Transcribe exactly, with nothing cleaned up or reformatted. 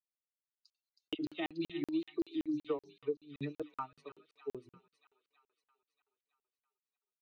It can be used to eavesdrop within the transfer exposure.